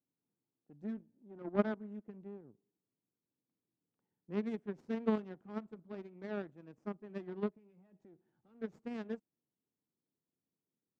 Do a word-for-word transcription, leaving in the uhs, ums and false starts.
to do, you know, whatever you can do. Maybe if you're single and you're contemplating marriage and it's something that you're looking ahead to, understand this